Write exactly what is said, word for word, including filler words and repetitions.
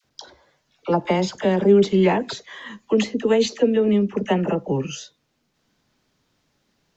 La pesca a rius i llacs constitueix també un important recurs.